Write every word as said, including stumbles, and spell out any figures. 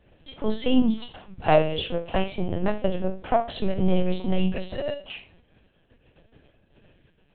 Cuisines proposed replacing the method of approximate nearest neighbour search.